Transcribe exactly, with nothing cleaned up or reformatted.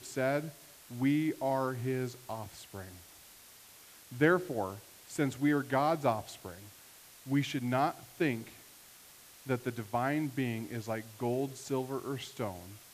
said, we are his offspring. Therefore, since we are God's offspring, we should not think that the divine being is like gold, silver, or stone,